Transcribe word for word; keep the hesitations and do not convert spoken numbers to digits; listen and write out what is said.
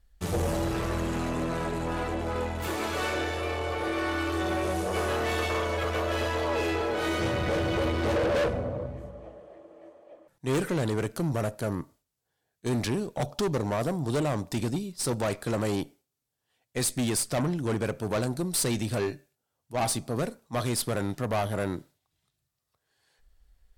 நேயர்கள் அனைவருக்கும் வணக்கம். இன்று அக்டோபர் மாதம் முதலாம் திகதி செவ்வாய்க்கிழமை. எஸ்பிஎஸ் தமிழ் ஒலிபரப்பு வழங்கும் செய்திகள். வாசிப்பவர் மகேஸ்வரன் பிரபாகரன்.